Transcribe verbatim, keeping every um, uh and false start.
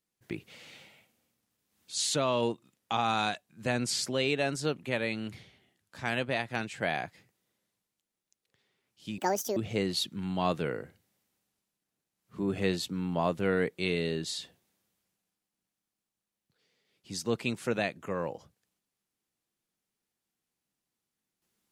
So uh, then Slade ends up getting kind of back on track. He goes to his mother, who his mother is. He's looking for that girl.